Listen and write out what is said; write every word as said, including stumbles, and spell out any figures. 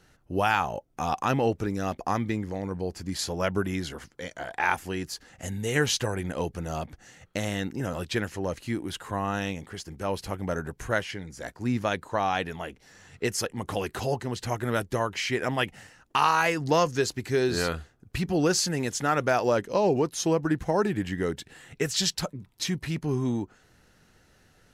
wow, uh, I'm opening up, I'm being vulnerable to these celebrities or uh, athletes, and they're starting to open up. And, you know, like Jennifer Love Hewitt was crying, and Kristen Bell was talking about her depression, and Zach Levi cried, and, like, it's like Macaulay Culkin was talking about dark shit. I'm like, I love this because yeah. people listening, it's not about, like, oh, what celebrity party did you go to? It's just t- two people who